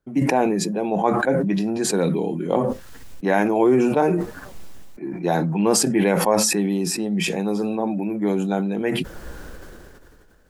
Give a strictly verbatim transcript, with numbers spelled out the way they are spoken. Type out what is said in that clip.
bir tanesi de muhakkak birinci sırada oluyor. Yani o yüzden yani bu nasıl bir refah seviyesiymiş, en azından bunu gözlemlemek